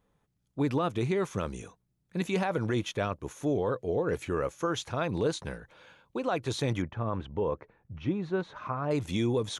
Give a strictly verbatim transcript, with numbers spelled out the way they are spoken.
We'd love to hear from you. And if you haven't reached out before, or if you're a first-time listener, we'd like to send you Tom's book, Jesus' High View of Scripture.